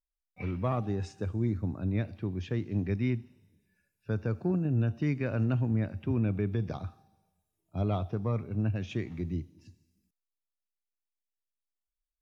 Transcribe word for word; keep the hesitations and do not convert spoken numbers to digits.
البعض يستهويهم أن يأتوا بشيء جديد، فتكون النتيجة أنهم يأتون ببدعة على اعتبار أنها شيء جديد.